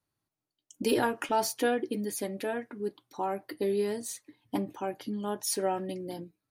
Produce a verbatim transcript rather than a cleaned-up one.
They are clustered in the center with park areas and parking lots surrounding them.